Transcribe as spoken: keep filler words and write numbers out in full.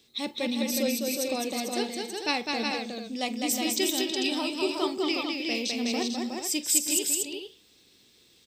happening. So it is called as a pattern. Like this, we have to complete page number sixty.